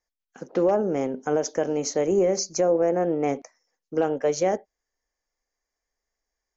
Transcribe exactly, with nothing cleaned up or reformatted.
Actualment a les carnisseries ja ho venen net, blanquejat.